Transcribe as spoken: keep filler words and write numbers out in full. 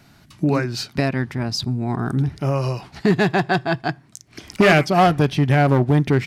was... You'd better dress warm. Oh. Yeah, it's odd that you'd have a winter